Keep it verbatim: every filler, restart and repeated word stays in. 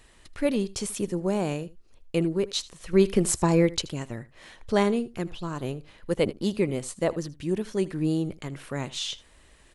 Pretty to see the way in which the three conspired together, planning and plotting with an eagerness that was beautifully green and fresh.